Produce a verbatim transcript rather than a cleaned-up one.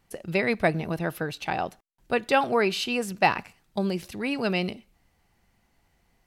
very pregnant with her first child. But don't worry, she is back. Only three women